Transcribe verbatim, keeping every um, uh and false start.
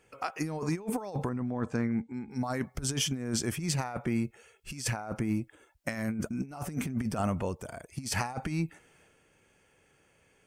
uh, you know, the overall Brind'Amour thing, my position is if he's happy, he's happy, and nothing can be done about that. He's happy.